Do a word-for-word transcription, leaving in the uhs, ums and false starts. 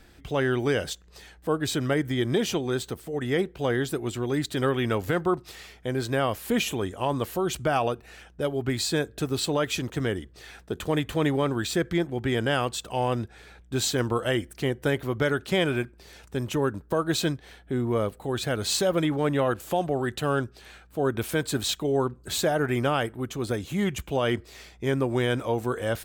player list. Ferguson made the initial list of forty-eight players that was released in early November and is now officially on the first ballot that will be sent to the selection committee. The twenty twenty-one recipient will be announced on December eighth. Can't think of a better candidate than Jordan Ferguson, who, uh, of course, had a seventy-one-yard fumble return for a defensive score Saturday night, which was a huge play in the win over F